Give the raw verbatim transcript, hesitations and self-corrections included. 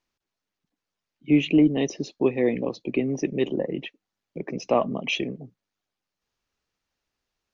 Usually noticeable hearing loss begins at middle age, but can start much sooner.